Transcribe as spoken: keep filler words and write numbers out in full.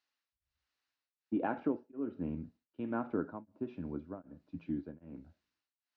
The actual Steelers name came after a competition was run to choose a name.